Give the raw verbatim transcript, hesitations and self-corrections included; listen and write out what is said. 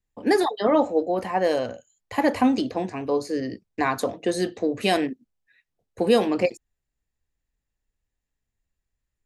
那种牛肉火锅，它的它的汤底通常都是哪种？就是普遍普遍我们可以